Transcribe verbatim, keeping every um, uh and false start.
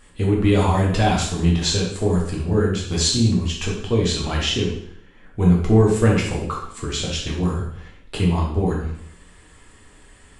It would be a hard task for me to set forth in words the scene which took place in my ship when the poor French folk, for such they were, came on board.